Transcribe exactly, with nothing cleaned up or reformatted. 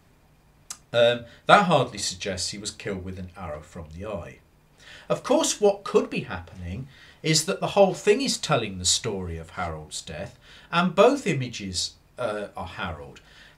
Um, that hardly suggests he was killed with an arrow from the eye. Of course, what could be happening is that the whole thing is telling the story of Harold's death, and both images uh, are Harold.